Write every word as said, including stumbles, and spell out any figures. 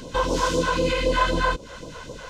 Pokoknya